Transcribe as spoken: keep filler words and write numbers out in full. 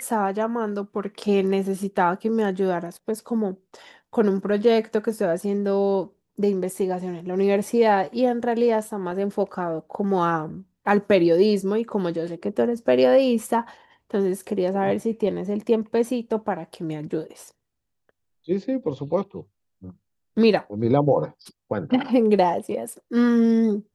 Estaba llamando porque necesitaba que me ayudaras pues como con un proyecto que estoy haciendo de investigación en la universidad y en realidad está más enfocado como a, al periodismo y como yo sé que tú eres periodista, entonces quería saber si tienes el tiempecito para que me ayudes. Sí, sí, por supuesto. Mira, Con mil amores. Cuéntame. gracias. Mm,